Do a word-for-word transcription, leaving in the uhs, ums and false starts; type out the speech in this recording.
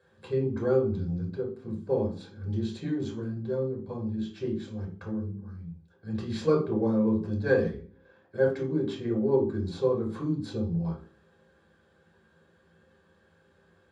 Cain drowned in the depth of thoughts, and his tears ran down upon his cheeks like torrent rain. And he slept a while of the day, after which he awoke and sought of food somewhat.